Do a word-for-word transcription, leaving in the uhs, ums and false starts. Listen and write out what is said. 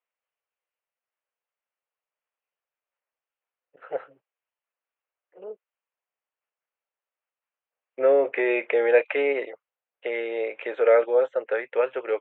No, que que mira que que que eso era algo bastante habitual. Yo creo